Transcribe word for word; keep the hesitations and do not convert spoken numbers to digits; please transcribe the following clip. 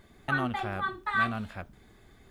แน่นอนครับแน่นอนครับ